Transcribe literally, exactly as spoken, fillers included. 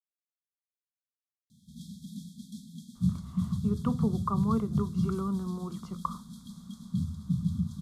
ютуб лукоморье дуб зеленый мультик.